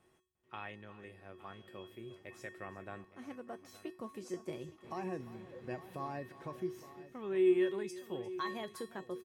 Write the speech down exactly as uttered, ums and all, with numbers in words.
I normally have one coffee, except Ramadan. I have about three coffees a day. I have about five coffees. Probably at least four. I have two cups of